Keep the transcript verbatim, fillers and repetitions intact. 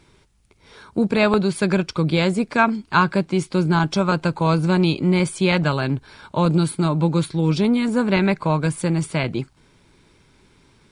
U prevodu sa grčkog jezika, akatist označava takozvani nesjedalen, odnosno bogosluženje za vreme koga se ne sedi.